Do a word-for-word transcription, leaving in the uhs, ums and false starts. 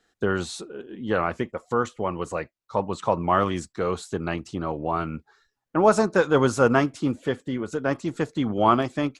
there's, you know, I think the first one was like called was called Marley's Ghost in nineteen oh one. And wasn't that there was a nineteen fifty, was it nineteen fifty-one, I think?